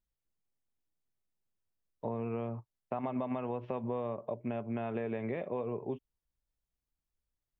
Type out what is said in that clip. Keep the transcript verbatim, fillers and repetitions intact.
और सामान वामान वो सब अपने अपना ले लेंगे और उस